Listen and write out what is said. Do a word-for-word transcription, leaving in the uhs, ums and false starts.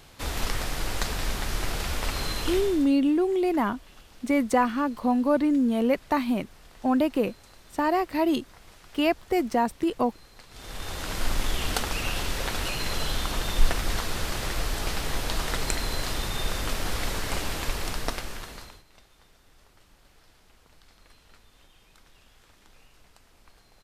ᱤᱧ ᱢᱤᱨᱞᱩᱝ ᱞᱮᱱᱟ ᱡᱮ ᱡᱟᱦᱟᱸ ᱜᱷᱚᱸᱜᱚᱨᱤᱧ ᱧᱮᱞᱮᱫ ᱛᱟᱦᱮᱸᱫ ᱚᱸᱰᱮᱜᱮ ᱥᱟᱨᱟ ᱜᱷᱟᱹᱲᱤᱡ ᱠᱮᱵ ᱛᱮ ᱡᱟᱹᱥᱛᱤ ᱚᱠᱛᱚ